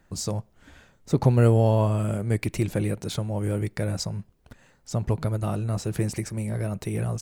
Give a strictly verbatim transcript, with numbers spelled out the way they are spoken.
så, så kommer det vara mycket tillfälligheter som avgör vilka det är som, som plockar medaljerna. Så det finns liksom inga garantier alls.